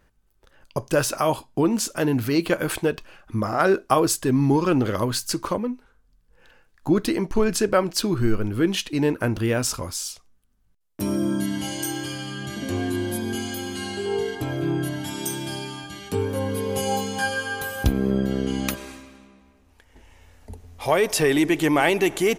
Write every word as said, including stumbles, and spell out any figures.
Ob das auch uns einen Weg eröffnet, mal aus dem Murren rauszukommen? Gute Impulse beim Zuhören wünscht Ihnen Andreas Ross. Heute, liebe Gemeinde, geht